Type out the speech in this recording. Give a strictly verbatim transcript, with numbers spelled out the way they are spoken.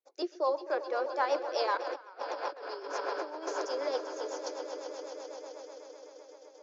The four prototype aircraft used two still exist.